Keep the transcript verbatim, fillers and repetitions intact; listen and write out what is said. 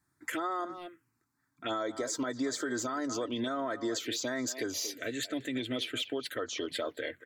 com. Uh, get some ideas for designs. Let me know ideas for sayings, because I just don't think there's much for sports card shirts out there.